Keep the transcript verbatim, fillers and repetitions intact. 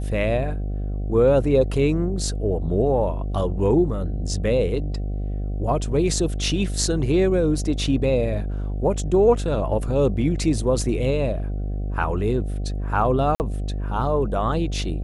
Fair, worthy a king's, or more, a Roman's bed? What race of chiefs and heroes did she bear? What daughter of her beauties was the heir? How lived, how loved, how died she?